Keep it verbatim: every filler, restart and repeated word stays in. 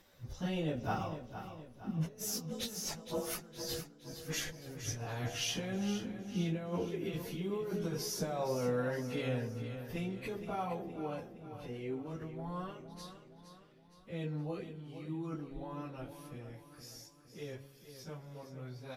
complain about self-satisfaction. You know, if you were the seller, again, think about what they would want and what you would want to fix if someone was